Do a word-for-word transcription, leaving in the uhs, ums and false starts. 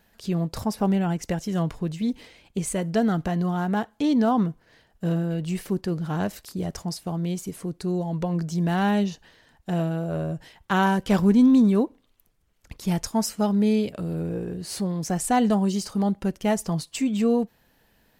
qui ont transformé leur expertise en produit, et ça donne un panorama énorme euh, du photographe qui a transformé ses photos en banque d'images, euh, à Caroline Mignot, qui a transformé euh, son, sa salle d'enregistrement de podcast en studio.